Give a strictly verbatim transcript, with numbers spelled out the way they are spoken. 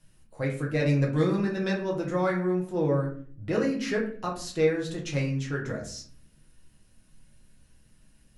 Quite forgetting the broom in the middle of the drawing room floor, Billy tripped upstairs to change her dress.